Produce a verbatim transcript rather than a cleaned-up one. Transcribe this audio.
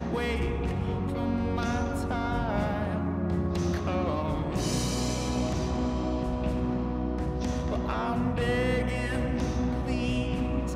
Wait for my time to come. But I'm begging.